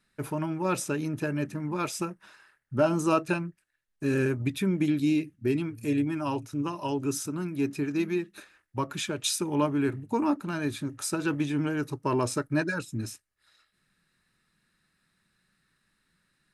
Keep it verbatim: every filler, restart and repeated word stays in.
telefonum varsa, internetim varsa ben zaten e, bütün bilgiyi benim elimin altında algısının getirdiği bir bakış açısı olabilir. Bu konu hakkında ne için kısaca bir cümleyle toparlasak ne dersiniz?